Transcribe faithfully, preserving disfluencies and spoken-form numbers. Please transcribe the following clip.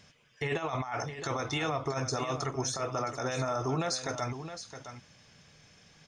Era la mar, que batia la platja a l'altre costat de la cadena de dunes que tanc...